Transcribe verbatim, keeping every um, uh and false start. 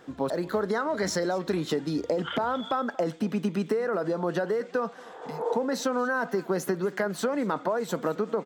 Ricordiamo che sei l'autrice di El Pam Pam e il Tipi Tipitero, l'abbiamo già detto. Come sono nate queste due canzoni, ma poi soprattutto